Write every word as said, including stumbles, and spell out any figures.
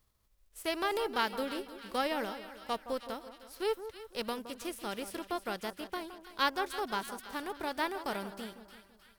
ସେମାନେ ବାଦୁଡ଼ି, ଗୟଳ, କପୋତ, ସ୍ୱିଫ୍ଟ ଏବଂ କିଛି ସରୀସୃପ ପ୍ରଜାତି ପାଇଁ ଆଦର୍ଶ ବାସସ୍ଥାନ ପ୍ରଦାନ କରନ୍ତି ।